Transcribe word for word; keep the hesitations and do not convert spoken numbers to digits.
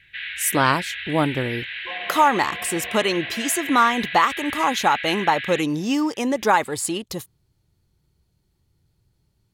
slash Wondery. CarMax is putting peace of mind back in car shopping by putting you in the driver's seat to